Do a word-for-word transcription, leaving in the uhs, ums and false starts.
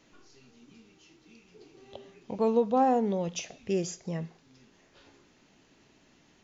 голубая ночь песня